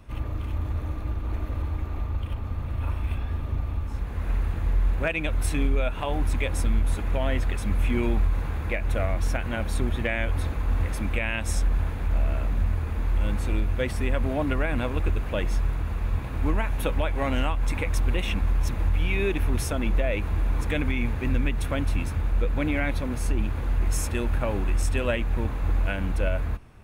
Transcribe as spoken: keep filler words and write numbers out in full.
We're heading up to uh, Hull to get some supplies, get some fuel, get our sat-nav sorted out, get some gas, um, and sort of basically have a wander around, have a look at the place. We're wrapped up like we're on an Arctic expedition. It's a beautiful sunny day. It's going to be in the mid twenties, but when you're out on the sea, it's still cold. It's still April, and uh,